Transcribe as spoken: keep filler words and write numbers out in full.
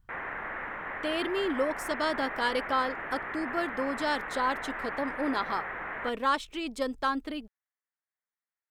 तेह्‌रमीं लोकसभा दा कार्यकाल अक्तूबर दो ज्हार चार च खत्म होना हा, पर राश्ट्री जनतांत्रिक